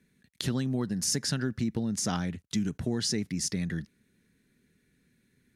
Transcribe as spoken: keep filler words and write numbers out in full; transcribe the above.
killing more than six hundred people inside due to poor safety standards.